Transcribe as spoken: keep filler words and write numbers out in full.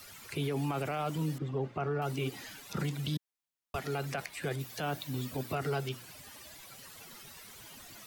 que eu m'agradam, vos vou parlar de rugby, parlar d'actualitat, vos vou parlar de